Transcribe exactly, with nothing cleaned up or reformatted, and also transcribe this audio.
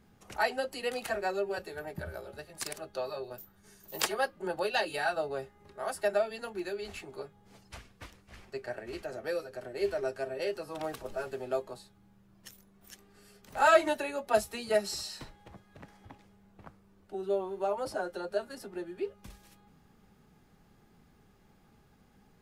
Ay, no tiré mi cargador, voy a tirar mi cargador. Dejen cierro todo, güey. Encima me voy lagueado, güey. Nada más que andaba viendo un video bien chingón. De carreritas, amigos, de carreritas. Las carreritas son muy importantes, mis locos. Ay, no traigo pastillas. Pues vamos a tratar de sobrevivir.